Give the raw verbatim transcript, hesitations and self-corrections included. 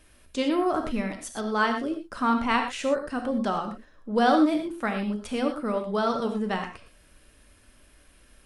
General appearance: a lively, compact, short-coupled dog, well knit in frame with tail curled well over the back.